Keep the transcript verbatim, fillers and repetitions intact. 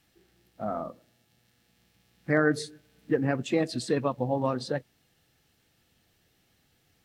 Uh, parents didn't have a chance to save up a whole lot of second